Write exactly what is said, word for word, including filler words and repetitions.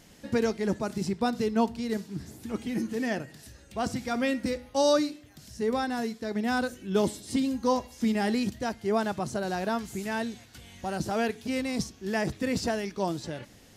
pero que los participantes no quieren, no quieren tener. Básicamente, hoy se van a determinar los cinco finalistas que van a pasar a la gran final para saber quién es la estrella del concert.